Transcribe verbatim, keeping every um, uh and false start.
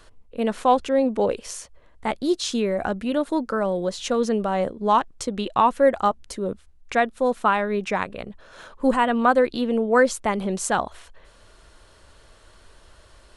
in a faltering voice, that each year a beautiful girl was chosen by lot to be offered up to a dreadful fiery dragon, who had a mother even worse than himself.